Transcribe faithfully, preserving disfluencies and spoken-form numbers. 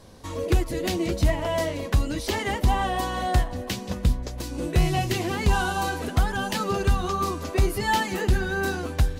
Götürünecek bunu şerefe, beledi hayat aranı vurup bizi ayırıp